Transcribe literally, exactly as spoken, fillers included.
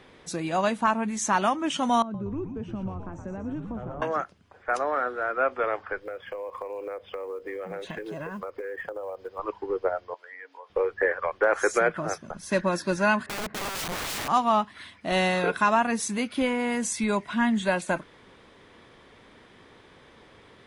زوی آقای فرهادی سلام به شما، درود به شما، خسته نباشید. خوش آمدید. سلام عرض ادب دارم خدمت شما خانم نصر آبادی و همچنین خدمت شنوندگان خوب برنامه بازار تهران. در خدمت هستم. سپاسگزارم. آقا خبر رسیده که سی و پنج درصد